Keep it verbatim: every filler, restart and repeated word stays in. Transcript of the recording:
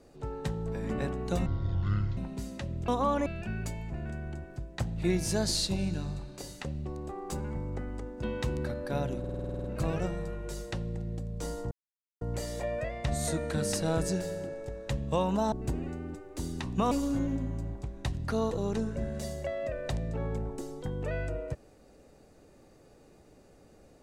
日差しのかかる頃すかさずおまも凍る